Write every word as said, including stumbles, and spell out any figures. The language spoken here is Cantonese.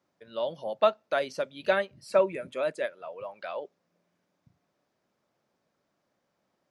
元朗河北第十二街收養咗一隻流浪狗